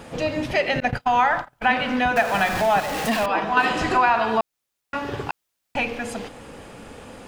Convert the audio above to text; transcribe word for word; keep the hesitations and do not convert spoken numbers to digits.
didn't fit in the car, but I didn't know that when I bought it. So I wanted to go out alone. I take this apart.